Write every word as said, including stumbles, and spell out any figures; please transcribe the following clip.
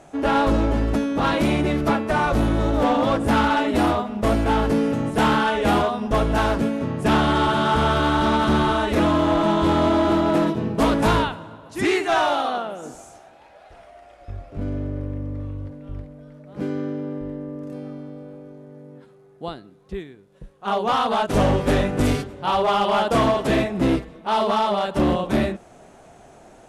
One, two. 아와와 도베니, 아와와 도베니, 아와와 도베니.